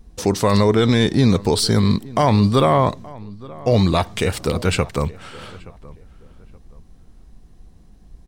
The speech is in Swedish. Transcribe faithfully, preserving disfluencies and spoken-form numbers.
fortfarande, och den är inne på sin andra omlack efter att jag köpte den.